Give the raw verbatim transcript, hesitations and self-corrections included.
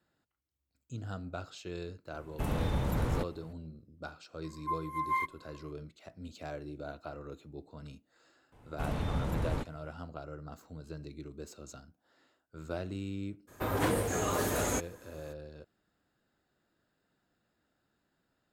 این هم بخش در واقع تضاد اون بخش‌های زیبایی بوده که تو تجربه می‌کردی و قراره که بکنی و اینا همه در کنار هم قرار مفهوم زندگی رو بسازن. ولی